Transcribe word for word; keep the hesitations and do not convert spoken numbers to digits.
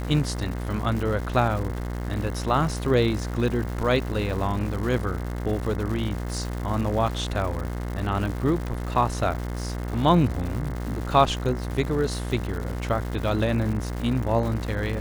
instant from under a cloud, and its last rays glittered brightly along the river, over the reeds, on the watchtower, and on a group of Cossacks, among whom Lukashka's vigorous figure attracted Olenin's involuntary